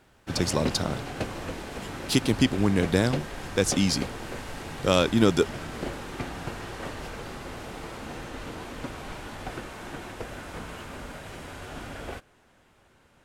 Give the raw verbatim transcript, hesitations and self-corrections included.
It takes a lot of time. Kicking people when they're down, that's easy. Uh, you know, the